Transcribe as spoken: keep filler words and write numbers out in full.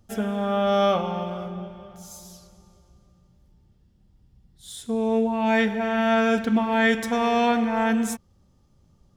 So I held my tongue and